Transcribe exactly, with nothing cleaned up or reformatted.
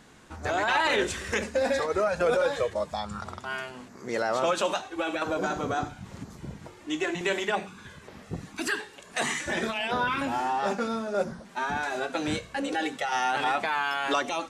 จะไม่ได้โชว์ด้วยโชว์ด้วยโชว์เป่าตังตังมีอะไรวะโชว์โชว์แบบแบบแบบแบบแบบนิดเดียวนิดเดียวนิดเดียวอะไรวะอ่าแล้วตรงนี้อันนี้นาฬิกานาฬิการ้อยเก้า